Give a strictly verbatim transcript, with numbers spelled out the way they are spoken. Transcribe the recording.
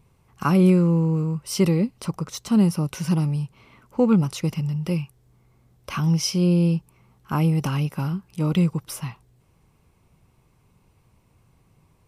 아이유 씨를 적극 추천해서 두 사람이 호흡을 맞추게 됐는데 당시 아이유의 나이가 열일곱 살.